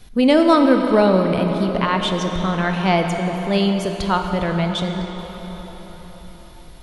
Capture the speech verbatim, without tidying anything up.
We no longer groan and heap ashes upon our heads when the flames of Tophet are mentioned.